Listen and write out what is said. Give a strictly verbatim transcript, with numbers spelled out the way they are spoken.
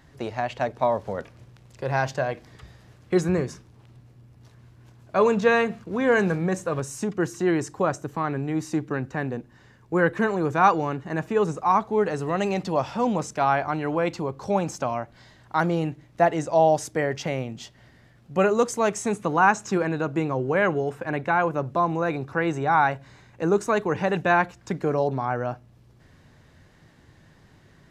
The hashtag PowerPort. Good hashtag. Here's the news. O and J, we are in the midst of a super serious quest to find a new superintendent. We are currently without one, and it feels as awkward as running into a homeless guy on your way to a Coinstar. I mean, that is all spare change. But it looks like since the last two ended up being a werewolf and a guy with a bum leg and crazy eye, it looks like we're headed back to good old Myra.